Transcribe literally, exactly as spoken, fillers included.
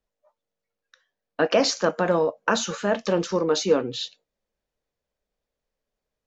Aquesta, però, ha sofert transformacions.